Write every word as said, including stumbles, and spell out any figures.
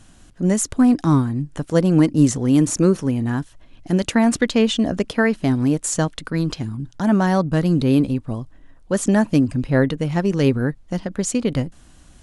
From this point on, the flitting went easily and smoothly enough, and the transportation of the Carey family itself to Greentown on a mild budding day in April was nothing compared to the heavy labor that had preceded it.